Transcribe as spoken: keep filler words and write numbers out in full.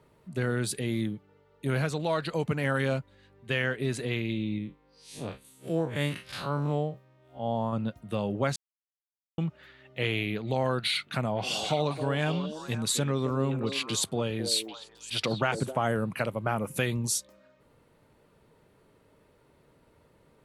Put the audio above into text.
There's a, you know, it has a large open area. There is a four-inch terminal on the west room, a large kind of hologram in the center of the room, which displays just a rapid fire kind of amount of things.